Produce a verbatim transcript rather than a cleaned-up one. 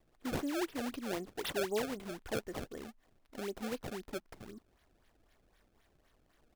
He soon became convinced that she avoided him purposely, and the conviction pricked him.